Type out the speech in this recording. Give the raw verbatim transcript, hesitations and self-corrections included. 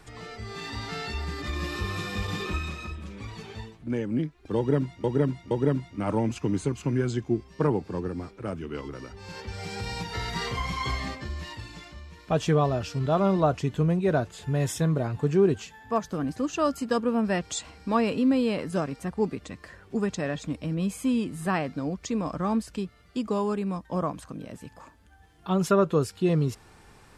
Dnevni program, program, program na romskom i srpskom jeziku prvog programa Radio Beograda. Pačivala Šundalanla, Čitumengirat, Mesem Branko Đurić. Poštovani slušaoci, dobro vam veče. Moje ime je Zorica Kubiček. U večerašnjoj emisiji zajedno učimo romski i govorimo o romskom jeziku. Ansavatoski emisija.